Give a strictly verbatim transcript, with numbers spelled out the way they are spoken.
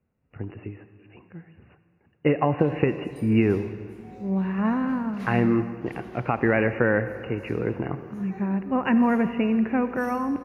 parentheses, fingers. It also fits you. Wow. I'm yeah, a copywriter for Kay Jewelers now. Oh my God. Well, I'm more of a Shane Co. girl.